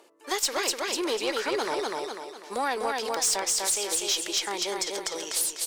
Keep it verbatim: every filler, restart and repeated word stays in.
That's right, That's right. You may be you a, may criminal. be a criminal. More and more, more people start to say that he should be turned into the police.